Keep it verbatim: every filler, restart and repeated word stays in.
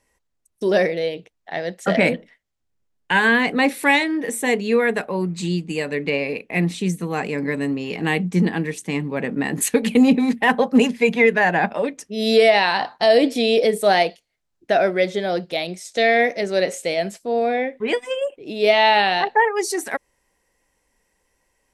Flirting, I would say. Okay. I my friend said you are the O G the other day, and she's a lot younger than me, and I didn't understand what it meant. So can you help me figure that out? Yeah, O G is like the original gangster is what it stands for. Really? I Yeah. thought it was just